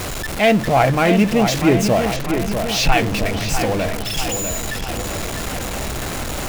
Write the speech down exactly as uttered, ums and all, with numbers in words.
Endboy, mein Lieblingsspielzeug. Scheibenkleinkpistole.